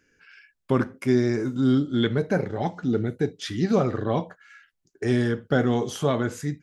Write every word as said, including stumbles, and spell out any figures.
porque le mete rock, le mete chido al rock, eh, pero suavecito.